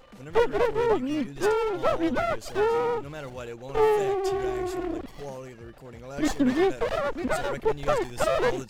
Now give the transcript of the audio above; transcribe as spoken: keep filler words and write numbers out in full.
Whenever you record, you can do this to all audio sounds. No matter what, it won't affect your actual like, quality of the recording. It'll actually make it better. So I recommend you guys do this all the time.